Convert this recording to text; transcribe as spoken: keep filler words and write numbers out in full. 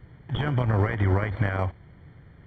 Jump on a ready right now.